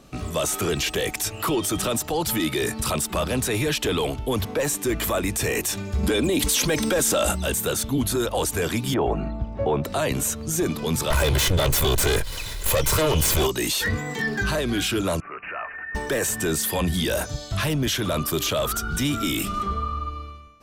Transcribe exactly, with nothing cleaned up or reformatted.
Was drin steckt. Kurze Transportwege, transparente Herstellung und beste Qualität. Denn nichts schmeckt besser als das Gute aus der Region. Und eins sind unsere heimischen Landwirte. Vertrauenswürdig. Heimische Landwirtschaft. Bestes von hier. heimische landwirtschaft punkt de